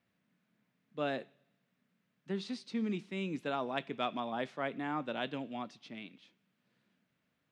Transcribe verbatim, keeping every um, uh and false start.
But there's just too many things that I like about my life right now that I don't want to change.